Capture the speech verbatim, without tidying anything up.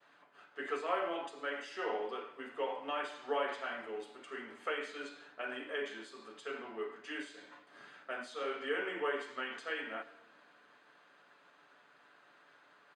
because I want to make sure that we've got nice right angles between the faces and the edges of the timber we're producing. And so the only way to maintain that